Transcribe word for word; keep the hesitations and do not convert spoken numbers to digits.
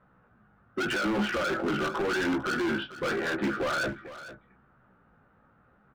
The general strike was recorded and produced by Anti-Flag.